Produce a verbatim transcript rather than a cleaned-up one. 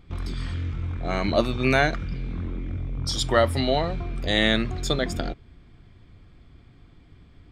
Um, other than that, subscribe for more, and until next time.